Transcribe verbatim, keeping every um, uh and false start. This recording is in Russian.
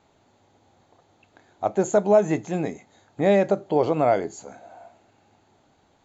А ты соблазнительный, мне это тоже нравится.